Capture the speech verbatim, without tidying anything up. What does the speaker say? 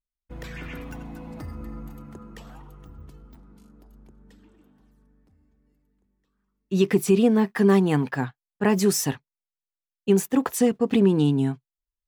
Екатерина Кононенко, продюсер. Инструкция по применению.